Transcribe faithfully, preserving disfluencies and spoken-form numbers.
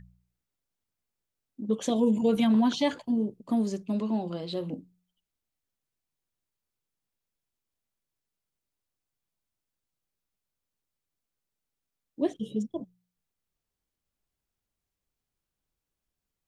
Donc ça vous revient moins cher quand vous, quand vous êtes nombreux en vrai, j'avoue. Ouais, c'est faisable.